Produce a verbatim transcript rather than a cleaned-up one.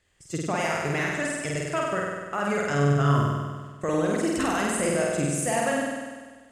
to try out your mattress in the comfort of your own home. For a limited time, save up to seven